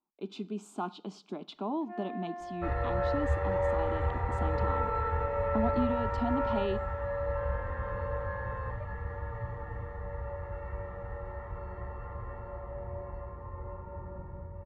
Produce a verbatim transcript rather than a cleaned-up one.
It should be such a stretch goal that it makes you anxious and excited at the same time. I want you to turn the page.